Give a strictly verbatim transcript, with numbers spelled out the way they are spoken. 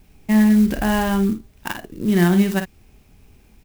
And, um, you know, he's like,